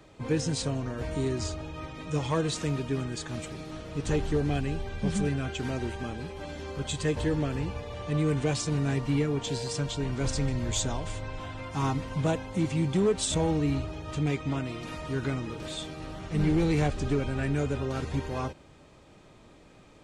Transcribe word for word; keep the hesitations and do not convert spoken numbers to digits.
Business owner is the hardest thing to do in this country. You take your money, hopefully mm-hmm. not your mother's money, but you take your money and you invest in an idea, which is essentially investing in yourself. Um, but if you do it solely to make money, you're going to lose. And you really have to do it. And I know that a lot of people out